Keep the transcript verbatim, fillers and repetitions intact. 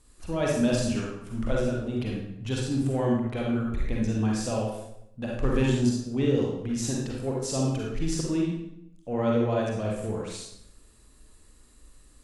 Authorized messenger from President Lincoln just informed Governor Pickens and myself that provisions will be sent to Fort Sumter peaceably or otherwise by force.